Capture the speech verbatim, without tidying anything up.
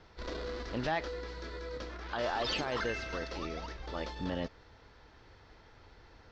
In fact, I, I tried this for a few, like, minutes.